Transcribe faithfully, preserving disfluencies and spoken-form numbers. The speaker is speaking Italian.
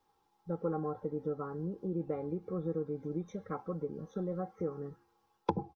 Dopo la morte di Giovanni, i ribelli posero dei giudici a capo della sollevazione.